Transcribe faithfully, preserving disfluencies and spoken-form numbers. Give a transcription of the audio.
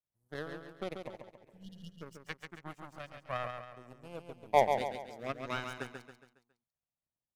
very critical. Those extra bushels on your farm, you may have been oh, one last thing.